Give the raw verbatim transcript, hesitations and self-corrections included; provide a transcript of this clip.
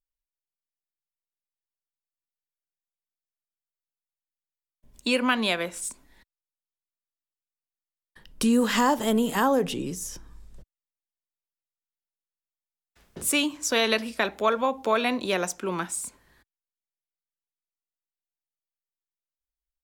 Irma Nieves. Do you have any allergies? Sí, soy alérgica al polvo, polen y a las plumas.